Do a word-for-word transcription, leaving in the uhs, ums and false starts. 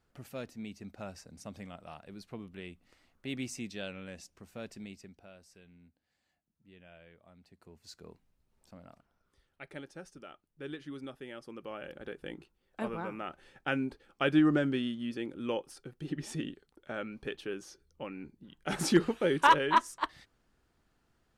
prefer to meet in person, something like that. It was probably B B C journalist, prefer to meet in person, you know, I'm too cool for school, something like that. I can attest to that. There literally was nothing else on the bio, I don't think, oh, other wow. than that. And I do remember you using lots of B B C um, pictures on as your photos.